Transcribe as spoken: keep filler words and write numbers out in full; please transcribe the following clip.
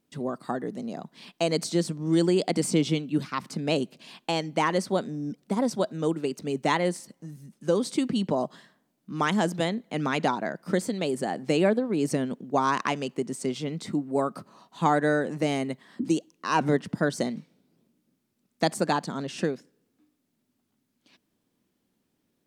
to work harder than you. And it's just really a decision you have to make. And that is what that is what motivates me. That is those two people, my husband and my daughter, Chris and Mesa, they are the reason why I make the decision to work harder than the average person. That's the God to honest truth.